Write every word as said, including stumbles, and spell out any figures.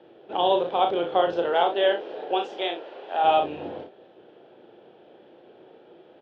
all of the popular cards that are out there. Once again, um,